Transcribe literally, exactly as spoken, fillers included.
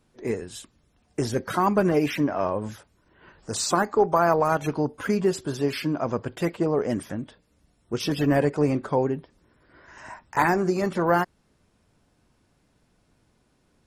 is, is a combination of the psychobiological predisposition of a particular infant, which is genetically encoded, and the interaction